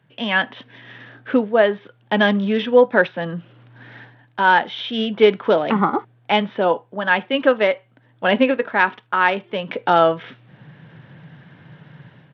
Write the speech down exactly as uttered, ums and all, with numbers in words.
aunt, who was an unusual person, uh, she did quilling. Uh-huh. And so when I think of it, when I think of the craft, I think of